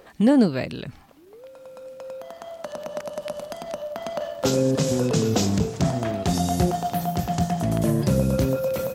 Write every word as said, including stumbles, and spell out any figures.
Nos nouvelles.